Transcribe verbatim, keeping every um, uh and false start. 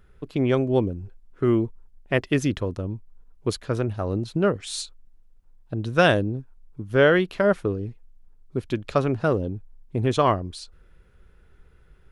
looking young woman who, Aunt Izzie told them, was Cousin Helen's nurse, and then, very carefully, lifted Cousin Helen in his arms.